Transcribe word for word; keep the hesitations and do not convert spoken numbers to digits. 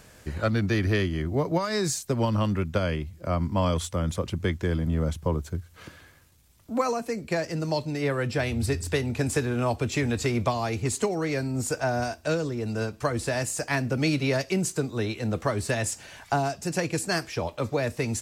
And indeed hear you. Why is the hundred day um, milestone such a big deal in U S politics? Well, I think uh, in the modern era, James, it's been considered an opportunity by historians uh, early in the process and the media instantly in the process uh, to take a snapshot of where things